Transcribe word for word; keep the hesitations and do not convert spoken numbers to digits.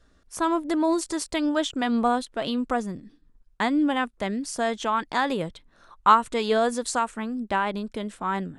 Some of the most distinguished members were imprisoned, and one of them, Sir John Eliot, after years of suffering, died in confinement.